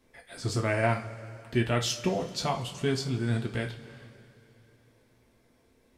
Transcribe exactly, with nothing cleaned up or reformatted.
Altså, så der er, det, der er et stort tavs flertal i den her debat,